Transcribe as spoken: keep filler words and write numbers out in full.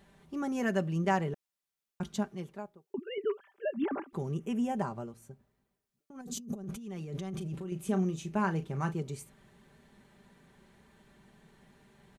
in maniera da blindare la marcia nel tratto compreso tra via Marconi e via D'Avalos. Una cinquantina gli agenti di polizia municipale chiamati a gestire